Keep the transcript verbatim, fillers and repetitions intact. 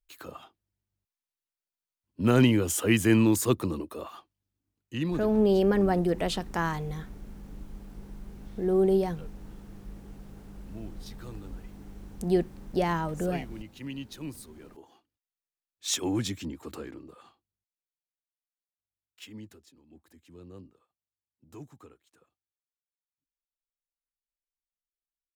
か。何が最善の策なのか。พรุ่งนี้มันวันหยุดราชการนะรู้หรือยังหยุดยาวด้วย正直に答えるんだ。君たちの目的は何だ？どこから来た？